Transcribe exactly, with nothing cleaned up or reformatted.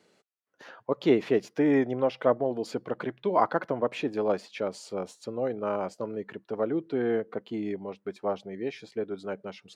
Окей, Федь, ты немножко обмолвился про крипту. А как там вообще дела сейчас э, с ценой на основные криптовалюты? Какие, может быть, важные вещи следует знать нашим